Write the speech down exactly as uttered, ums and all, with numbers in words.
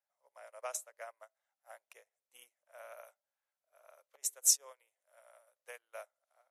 ormai una vasta gamma anche di uh, uh, prestazioni uh, del uh,